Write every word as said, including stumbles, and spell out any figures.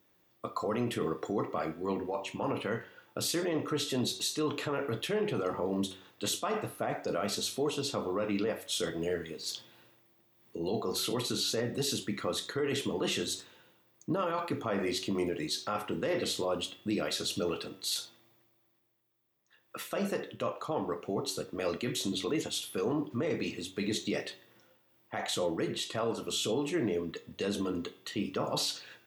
According to a report by World Watch Monitor, Assyrian Christians still cannot return to their homes despite the fact that ISIS forces have already left certain areas. Local sources said this is because Kurdish militias now occupy these communities after they dislodged the ISIS militants. Faithit dot com reports that Mel Gibson's latest film may be his biggest yet. Hacksaw Ridge tells of a soldier named Desmond T. Doss